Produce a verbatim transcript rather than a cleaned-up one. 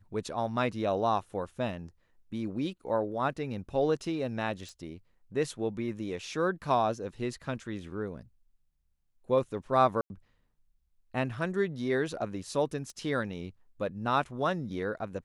which Almighty Allah forfend, be weak or wanting in polity and majesty, this will be the assured cause of his country's ruin. Quoth the proverb, An hundred years of the Sultan's tyranny, but not one year of the